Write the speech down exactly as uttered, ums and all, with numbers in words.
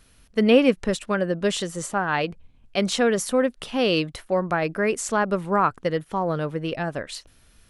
The native pushed one of the bushes aside and showed a sort of cave formed by a great slab of rock that had fallen over the others.